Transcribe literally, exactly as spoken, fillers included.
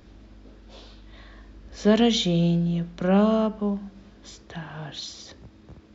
заражение бравл старс